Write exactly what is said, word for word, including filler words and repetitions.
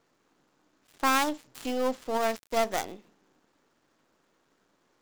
five two four seven